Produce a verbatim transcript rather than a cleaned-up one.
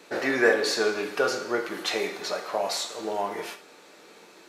do that is so that it doesn't rip your tape as I cross along. If